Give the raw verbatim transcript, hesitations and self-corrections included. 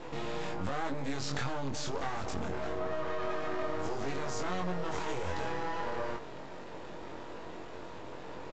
wagen wir es kaum zu atmen, wo weder Samen noch Erde